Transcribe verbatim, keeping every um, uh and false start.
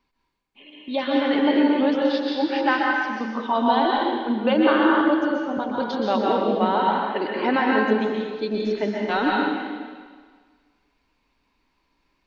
Ja, und dann immer den größten Stromschlag zu bekommen. Und wenn man kurz bevor man rutschen da oben war, dann hämmert man so die gegen das Fenster.